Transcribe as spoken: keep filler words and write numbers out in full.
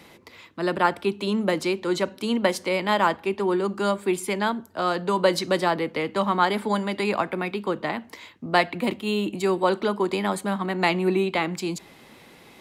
मतलब रात के तीन बजे। तो जब तीन बजते हैं ना रात के, तो वो लोग फिर से ना दो बज बजा देते हैं। तो हमारे फ़ोन में तो ये ऑटोमेटिक होता है, बट घर की जो वॉल क्लॉक होती है ना उसमें हमें मैन्युअली टाइम चेंज